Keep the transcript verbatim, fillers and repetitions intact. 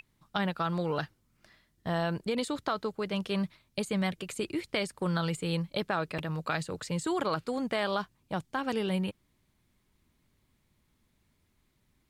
ainakaan mulle. Jenni suhtautuu kuitenkin esimerkiksi yhteiskunnallisiin epäoikeudenmukaisuuksiin suurella tunteella ja ottaa välillä niin